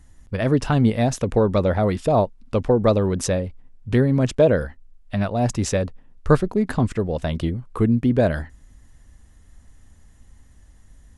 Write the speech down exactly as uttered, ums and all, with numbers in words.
But every time he asked the poor brother how he felt, the poor brother would say, "Very much better." And at last he said, "Perfectly comfortable, thank you. Couldn't be better."